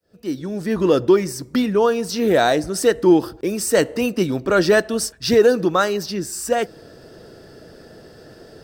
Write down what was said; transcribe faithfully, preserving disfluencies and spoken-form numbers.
e um vírgula dois bilhões de reais no setor, em setenta e um projetos, gerando mais de sete